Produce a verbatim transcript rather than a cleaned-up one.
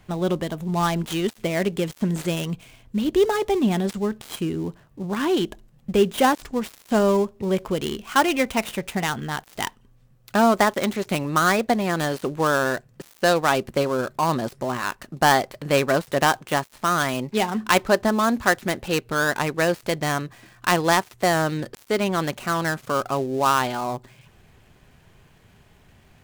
A little bit of lime juice there to give some zing. Maybe my bananas were too ripe. They just were so liquidy. How did your texture turn out in that step? Oh, that's interesting. My bananas were so ripe, they were almost black, but they roasted up just fine. Yeah. I put them on parchment paper. I roasted them. I left them sitting on the counter for a while.